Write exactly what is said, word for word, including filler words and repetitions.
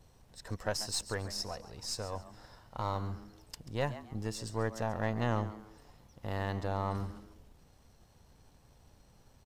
compress the spring slightly. So um, yeah, this is where it's at right now. And um,